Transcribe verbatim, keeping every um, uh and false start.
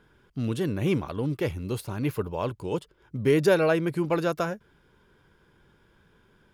مجھے نہیں معلوم کہ ہندوستانی فٹ بال کوچ بیجا لڑائی میں کیوں پڑ جاتا ہے۔